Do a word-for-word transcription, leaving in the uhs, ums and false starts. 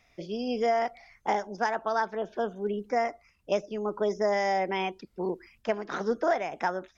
gira, uh, usar a palavra favorita é assim uma coisa, não é, tipo, que é muito redutora, acaba por